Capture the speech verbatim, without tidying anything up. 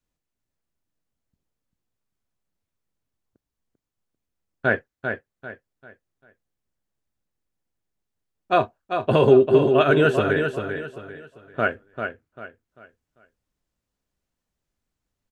はい、はい、はい、はい、はい。あ、あ、あ、お、お、ありましたね。はい、はい、はい、はい、はい。